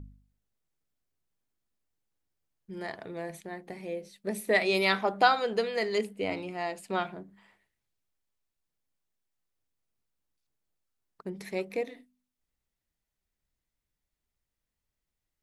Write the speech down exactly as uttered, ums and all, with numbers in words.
لا ما سمعتهاش، بس يعني هحطها من ضمن الليست، يعني هسمعها. كنت فاكر.